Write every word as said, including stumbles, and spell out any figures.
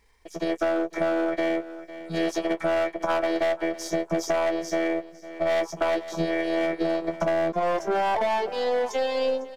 It's devocoder, using a proton-polymer synthesizer. That's my carrier in the purple what I'm using.